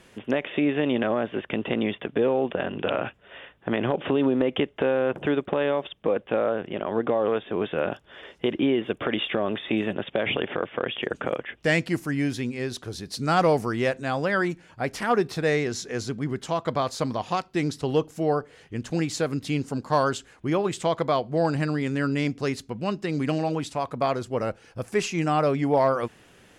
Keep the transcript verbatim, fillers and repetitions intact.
next season, you know, as this continues to build. And, uh, I mean, hopefully we make it uh, through the playoffs. But, uh, you know, regardless, it was a, it is a pretty strong season, especially for a first-year coach. Thank you for using is, because it's not over yet. Now, Larry, I touted today as, as we would talk about some of the hot things to look for in twenty seventeen from cars. We always talk about Warren Henry and their nameplates, but one thing we don't always talk about is what a aficionado you are of